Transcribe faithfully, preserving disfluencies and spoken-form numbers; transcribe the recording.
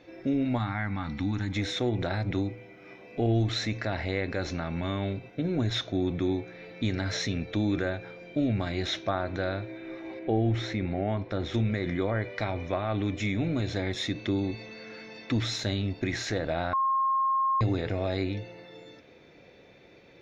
uma armadura de soldado, ou se carregas na mão um escudo e na cintura uma espada, ou se montas o melhor cavalo de um exército, tu sempre serás meu herói.